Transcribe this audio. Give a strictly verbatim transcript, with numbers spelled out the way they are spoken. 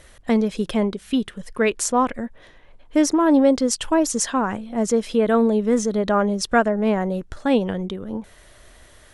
and if he can defeat with great slaughter, his monument is twice as high as if he had only visited on his brother man a plain undoing.